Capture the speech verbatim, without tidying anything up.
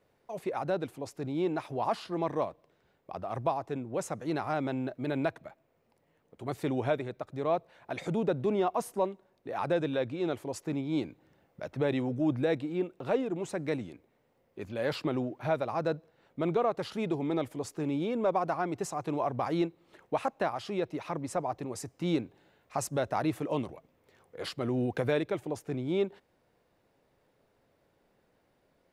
في أعداد الفلسطينيين نحو عشر مرات بعد أربعة وسبعين عاما من النكبة. وتمثل هذه التقديرات الحدود الدنيا أصلا لأعداد اللاجئين الفلسطينيين باعتبار وجود لاجئين غير مسجلين، إذ لا يشمل هذا العدد من جرى تشريدهم من الفلسطينيين ما بعد عام تسعة وأربعين وحتى عشية حرب سبعة وستين حسب تعريف الأونروا، ويشمل كذلك الفلسطينيين